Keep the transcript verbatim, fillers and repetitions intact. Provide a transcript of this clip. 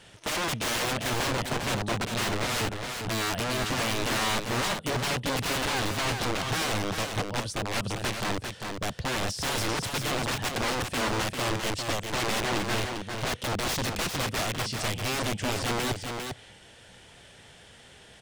from the game, and we're going to talk about a little bit later on, uh, an injury, uh, not involved in the game, not involved in the home, but obviously will have an effect on, on that player. So let's begin with what happened on the field when I found against uh, Fremantle in very wet conditions. A couple of, uh, I guess you'd say, handy draws in there.